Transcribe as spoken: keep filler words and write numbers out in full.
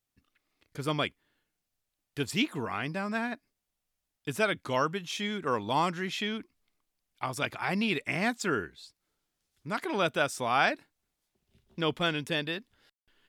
Because I'm like, does he grind down that? Is that a garbage chute or a laundry chute? I was like, I need answers. I'm not going to let that slide. No pun intended.